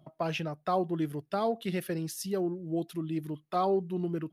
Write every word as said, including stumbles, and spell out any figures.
página tal do livro tal, que referencia o outro livro tal do número